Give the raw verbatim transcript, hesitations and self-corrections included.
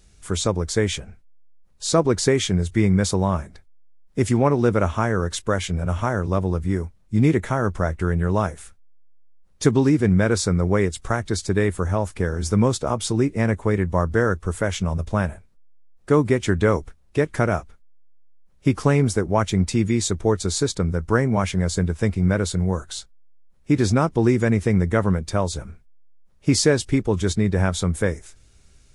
For subluxation. Subluxation is being misaligned. If you want to live at a higher expression and a higher level of you, you need a chiropractor in your life. To believe in medicine the way it's practiced today for healthcare is the most obsolete, antiquated, barbaric profession on the planet. Go get your dope, get cut up. He claims that watching T V supports a system that brainwashing us into thinking medicine works. He does not believe anything the government tells him. He says people just need to have some faith.